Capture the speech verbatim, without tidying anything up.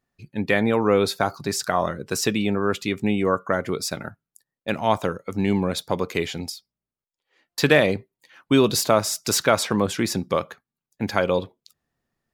and Daniel Rose Faculty Scholar at the City University of New York Graduate Center, and author of numerous publications. Today, we will discuss, discuss her most recent book, entitled